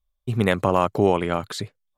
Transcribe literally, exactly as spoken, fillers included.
Ihminen palaa kuoliaaksi.